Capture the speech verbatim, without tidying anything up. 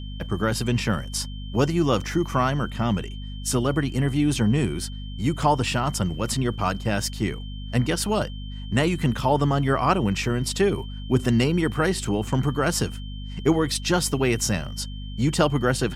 At Progressive Insurance, whether you love true crime or comedy, celebrity interviews or news, you call the shots on what's in your podcast queue. And guess what? Now you can call them on your auto insurance too with the Name Your Price tool from Progressive. It works just the way it sounds. You tell Progressive